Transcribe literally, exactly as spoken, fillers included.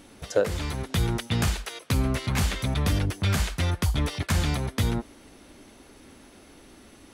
touch.